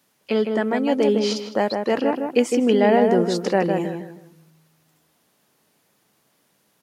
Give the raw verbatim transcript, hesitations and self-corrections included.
El tamaño de Ishtar Terra es similar al de Australia.